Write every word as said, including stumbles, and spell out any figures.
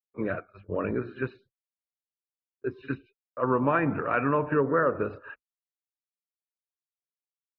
looking at this morning is just, it's just a reminder. I don't know if you're aware of this.